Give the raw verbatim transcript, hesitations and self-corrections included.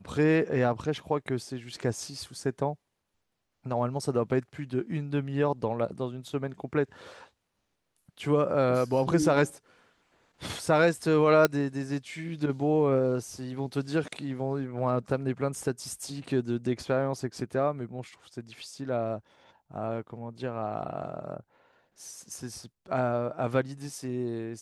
Après, et après, je crois que c'est jusqu'à six ou sept ans. Normalement, ça doit pas être plus de une demi-heure dans la, dans une semaine complète. Tu vois, euh, bon après ça C'est reste, ça reste euh, voilà des, des études. Bon, euh, c'est- ils vont te dire qu'ils vont, ils vont euh, t'amener plein de statistiques, de, d'expériences, et cetera. Mais bon, je trouve que c'est difficile à, à comment dire à, c'est- c'est- à, à valider ces,